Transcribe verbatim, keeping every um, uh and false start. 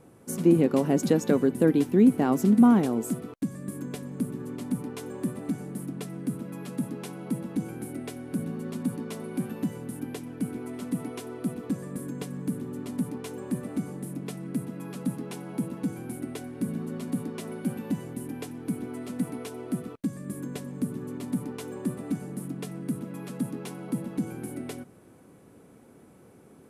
This vehicle has just over thirty-three thousand miles.